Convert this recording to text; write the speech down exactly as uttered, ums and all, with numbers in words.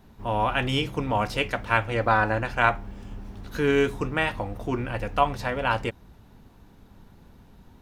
อ๋ออันนี้คุณหมอเช็คกับทางพยาบาลแล้วนะครับคือคุณแม่ของคุณอาจจะต้องใช้เวลาเตรียม